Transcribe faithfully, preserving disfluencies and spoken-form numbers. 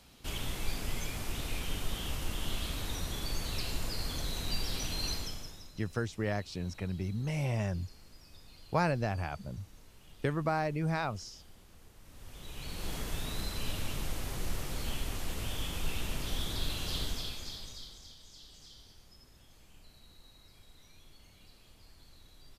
Your first reaction is going to be, man, why did that happen? You ever buy a new house?